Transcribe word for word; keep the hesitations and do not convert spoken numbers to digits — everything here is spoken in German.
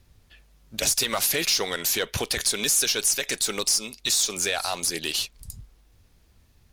Das Thema Fälschungen für protektionistische Zwecke zu nutzen, ist schon sehr armselig.